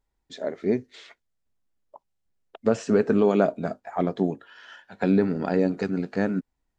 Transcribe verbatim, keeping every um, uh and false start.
مش عارف ايه. بس بقيت اللي هو لا لا على طول اكلمهم ايا كان اللي كان